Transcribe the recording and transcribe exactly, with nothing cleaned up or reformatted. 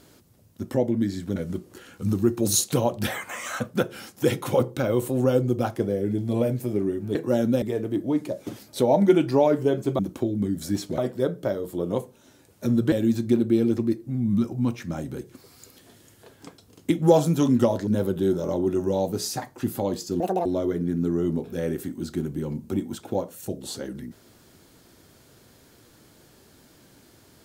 The problem is, is when the, and the ripples start down, they're quite powerful round the back of there, and in the length of the room, they get round there getting a bit weaker. So I'm going to drive them to the pool moves this way, make them powerful enough, and the berries are going to be a little bit, mm, little much maybe. It wasn't ungodly, never do that. I would have rather sacrificed the low end in the room up there if it was going to be on, but it was quite full sounding.